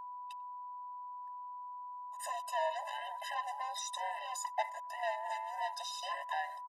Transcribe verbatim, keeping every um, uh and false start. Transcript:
They tell incredible stories about the pain and the sugar.